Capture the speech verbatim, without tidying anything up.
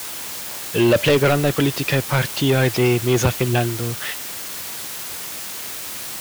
la plej grandaj politikaj partioj de Meza Finnlando